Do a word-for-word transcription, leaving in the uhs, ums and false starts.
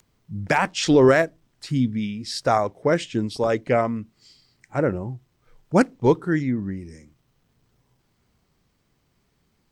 Bachelorette T V style questions like, um, I don't know, what book are you reading?